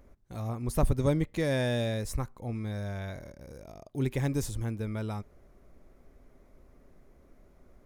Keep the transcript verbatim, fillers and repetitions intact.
Ja, Mustafa, det var mycket snack om eh, olika händelser som hände mellan